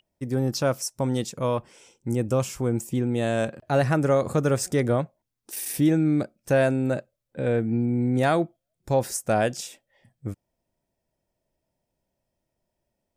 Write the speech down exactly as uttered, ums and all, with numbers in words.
Nie trzeba wspomnieć o niedoszłym filmie Alejandro Jodorowskiego. Film ten y, miał powstać w